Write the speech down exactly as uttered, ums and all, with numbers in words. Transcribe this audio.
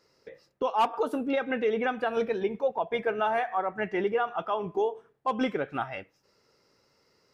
तो आपको सिंपली अपने टेलीग्राम चैनल के लिंक को कॉपी करना है और अपने टेलीग्राम अकाउंट को पब्लिक रखना है।